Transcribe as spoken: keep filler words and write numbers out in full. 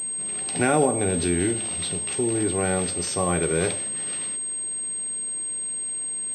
Now what I'm going to do is pull these around to the side a bit.